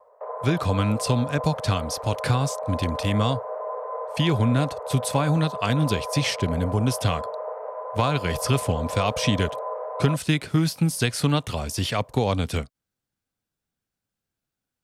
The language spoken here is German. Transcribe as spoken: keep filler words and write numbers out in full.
Willkommen zum Epoch Times Podcast mit dem Thema vierhundert zu zweihunderteinundsechzig Stimmen im Bundestag. Wahlrechtsreform verabschiedet. Künftig höchstens sechshundertdreißig Abgeordnete.